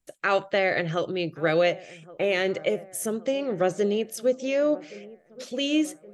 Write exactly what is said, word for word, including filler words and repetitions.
out there and help me grow it. And if something resonates with you, please